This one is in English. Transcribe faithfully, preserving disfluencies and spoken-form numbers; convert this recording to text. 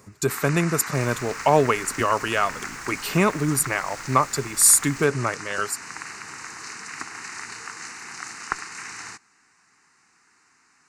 Defending this planet will always be our reality. We can't lose now, not to these stupid nightmares.